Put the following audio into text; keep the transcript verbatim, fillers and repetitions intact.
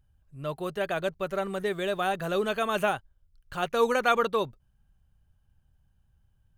नको त्या कागदपत्रांमध्ये वेळ वाया घालवू नका माझा. खातं उघडा ताबडतोब!